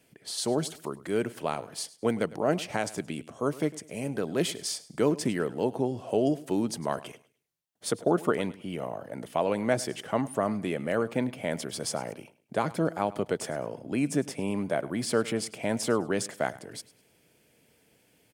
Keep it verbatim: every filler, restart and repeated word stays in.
Sourced for good flowers. When the brunch has to be perfect and delicious, go to your local Whole Foods Market. Support for N P R and the following message come from the American Cancer Society. Doctor Alpa Patel leads a team that researches cancer risk factors